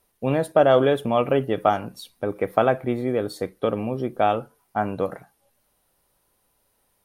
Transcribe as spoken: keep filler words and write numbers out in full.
Unes paraules molt rellevants pel que fa a la crisi del sector musical a Andorra.